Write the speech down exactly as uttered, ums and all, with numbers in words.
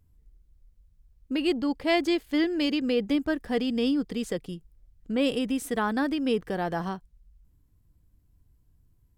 मिगी दुख ऐ जे फिल्म मेरी मेदें पर खरी नेईं उतरी सकी। में एह्दी सराह्ना दी मेद करा दा हा।